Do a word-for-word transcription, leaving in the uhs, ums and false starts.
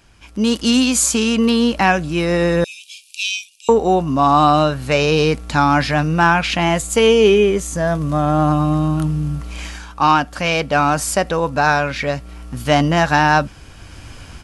Ni ici ni ailleurs, au mauvais temps je marche incessamment. Entrez dans cette auberge vénérable.